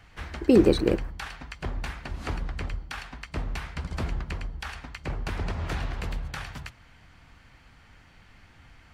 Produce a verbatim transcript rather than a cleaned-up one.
Bildirileri.